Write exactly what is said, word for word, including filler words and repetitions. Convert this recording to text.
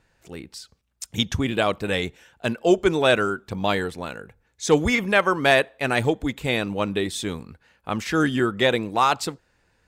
athletes. He tweeted out today an open letter to Meyers Leonard. So we've never met, and I hope we can one day soon. I'm sure you're getting lots of